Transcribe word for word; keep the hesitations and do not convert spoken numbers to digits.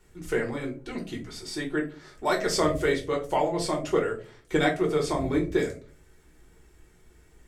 and family, and don't keep us a secret. Like us on Facebook, follow us on Twitter, connect with us on LinkedIn.